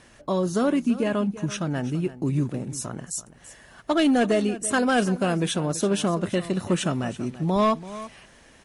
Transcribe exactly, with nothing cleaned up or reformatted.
آزار دیگران پوشاننده عیوب انسان است. آقای نادلی سلام عرض می‌کنم به شما. صبح شما بخیر، خیلی خوش آمدید. ما